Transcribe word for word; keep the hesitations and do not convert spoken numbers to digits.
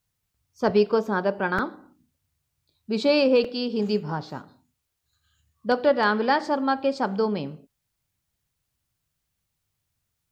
सभी को सादर प्रणाम। विषय है कि हिंदी भाषा। डॉक्टर रामविलास शर्मा के शब्दों में